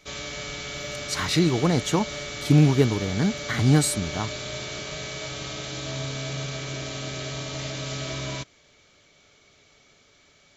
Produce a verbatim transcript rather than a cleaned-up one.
사실 이 곡은 애초 김국의 노래는 아니었습니다.